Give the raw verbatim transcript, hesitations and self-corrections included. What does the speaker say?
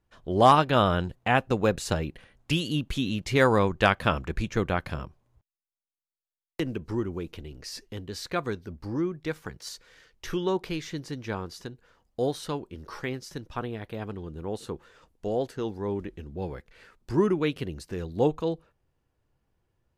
log on at the website D E P E T R O dot com, DePetro dot com. Into Brewed Awakenings and discover the Brewed difference. Two locations in Johnston, also in Cranston, Pontiac Avenue, and then also Bald Hill Road in Warwick. Brewed Awakenings, they're local,